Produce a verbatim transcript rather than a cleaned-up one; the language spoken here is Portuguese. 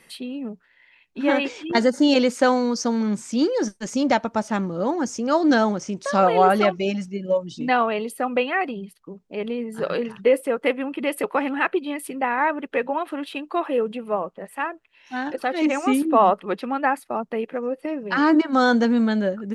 Tinho. E aí, Mas assim, eles são são mansinhos, assim, dá para passar a mão, assim, ou não, assim, tu não, só eles olha são. bem eles de longe. Não, eles são bem arisco. Eles, Ah, ele tá. desceu, teve um que desceu correndo rapidinho assim da árvore, pegou uma frutinha e correu de volta, sabe? Eu só Ai, tirei umas sim. fotos, vou te mandar as fotos aí pra você ver. Ah, me manda, me manda.